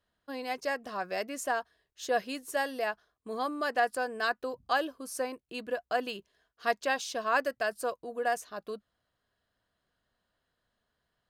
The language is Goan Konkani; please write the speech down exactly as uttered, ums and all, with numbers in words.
म्हयन्याच्या धाव्या दिसा शहीद जाल्ल्या मुहंमदाचो नातू अल हुसैन इब्न अली हाच्या शहादताचो उगडास हातूंत